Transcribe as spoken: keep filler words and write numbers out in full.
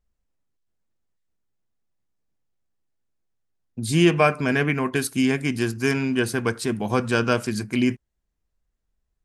जी, ये बात मैंने भी नोटिस की है कि जिस दिन जैसे बच्चे बहुत ज्यादा फिजिकली